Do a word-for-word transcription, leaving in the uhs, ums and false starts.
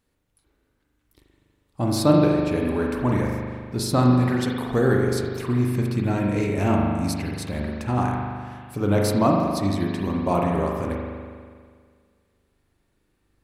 On Sunday, January twentieth, the Sun enters Aquarius at three fifty-nine a m Eastern Standard Time. For the next month, it's easier to embody your authentic